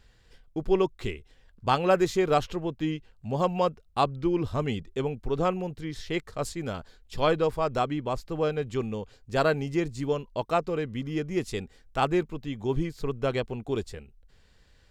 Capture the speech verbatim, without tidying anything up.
উপলক্ষে বাংলাদেশের রাষ্ট্রপতি মোহাম্মদ আব্দুল হামিদ এবং প্রধানমন্ত্রী শেখ হাসিনা ছয় দফা দাবি বাস্তবায়নের জন্য যারা নিজের জীবন অকাতরে বিলিয়ে দিয়েছেন তাদের প্রতি গভীর শ্রদ্ধা জ্ঞাপন করেছেন